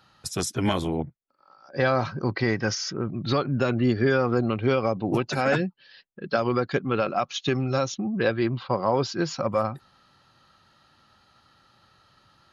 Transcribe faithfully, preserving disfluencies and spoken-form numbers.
Ist das immer so? Ja, okay, das äh, sollten dann die Hörerinnen und Hörer beurteilen. Darüber könnten wir dann abstimmen lassen, wer wem voraus ist, aber